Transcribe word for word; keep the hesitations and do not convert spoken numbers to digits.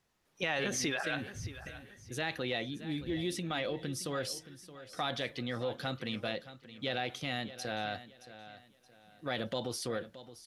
Yeah, let's see that. Let's see that. Exactly. Yeah, you, you're using my open source project in your whole company, but yet I can't uh, write a bubble sort